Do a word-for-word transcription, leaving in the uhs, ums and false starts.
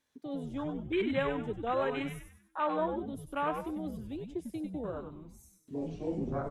de um bilhão de dólares ao longo dos próximos vinte e cinco anos.